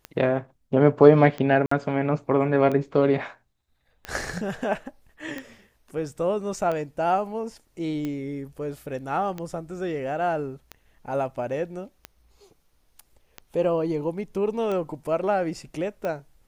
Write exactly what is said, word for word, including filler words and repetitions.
Ya, ya me puedo imaginar más o menos por dónde va la historia. Pues todos nos aventábamos y pues frenábamos antes de llegar al, a la pared, ¿no? Pero llegó mi turno de ocupar la bicicleta.